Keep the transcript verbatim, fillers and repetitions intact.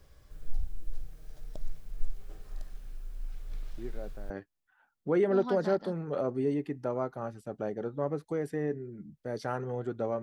ठीक रहता है। वही है मतलब, तो बहुत अच्छा ज्यादा। तुम अब ये ये कि दवा कहाँ से सप्लाई करो, तुम्हारे पास कोई ऐसे पहचान में हो जो दवा